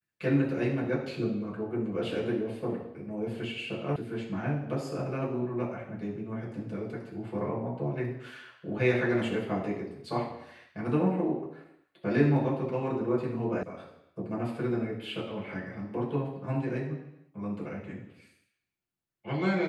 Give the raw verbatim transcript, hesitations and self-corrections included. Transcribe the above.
كلمة قايمة جت لما الراجل مبقاش قادر يوفر إن هو يفرش الشقة تفرش معاه، بس أهلها بيقولوا لأ إحنا جايبين واحد اتنين تلاتة اكتبوه في ورقة ومضوا عليها، وهي حاجة أنا شايفها عادية جدًا، صح؟ يعني ده نوع حقوق. فليه الموضوع تطور دلوقتي إن هو بقى بقى طب ما نفترض أنا جبت الشقة والحاجة، هل برضه هامضي قايمة والّا أنت رأيك إيه؟ والله